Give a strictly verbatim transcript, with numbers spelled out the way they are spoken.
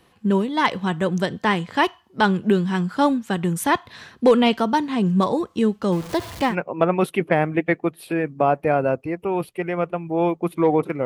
nối lại hoạt động vận tải khách bằng đường hàng không và đường sắt. Bộ này có ban hành mẫu yêu cầu tất cả मतलब उसकी family पे कुछ बातें आ जाती है तो उसके लिए मतलब वो कुछ लोगों से